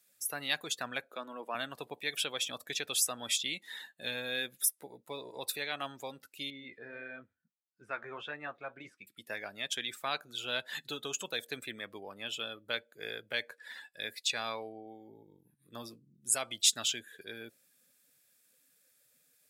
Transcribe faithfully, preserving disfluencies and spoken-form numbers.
zostanie jakoś tam lekko anulowane, no to po pierwsze właśnie odkrycie tożsamości otwiera nam wątki zagrożenia dla bliskich Petera, nie? Czyli fakt, że to, to już tutaj w tym filmie było, nie? Że Beck, Beck chciał no, zabić naszych